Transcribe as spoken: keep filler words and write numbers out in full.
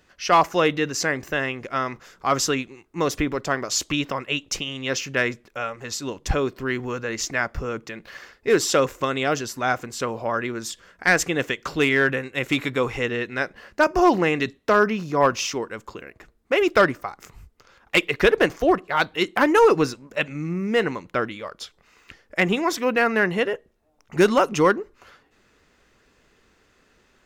Schauffele did the same thing. Um, obviously, most people are talking about Spieth on eighteen yesterday, um, his little toe three-wood that he snap-hooked, and it was so funny. I was just laughing so hard. He was asking if it cleared and if he could go hit it, and that, that ball landed thirty yards short of clearing, maybe thirty-five. It, it could have been forty. I, it, I know it was at minimum thirty yards. And he wants to go down there and hit it. Good luck, Jordan.